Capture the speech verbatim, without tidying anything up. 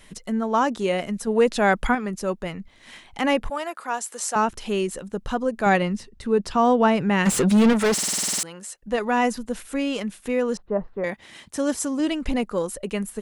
in the loggia into which our apartments open, and I point across the soft haze of the public gardens to a tall white mass of university buildings that rise with a free and fearless gesture to lift saluting pinnacles against the